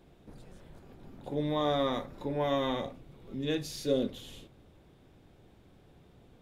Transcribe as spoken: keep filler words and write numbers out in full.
com a, com a Nina de Santos.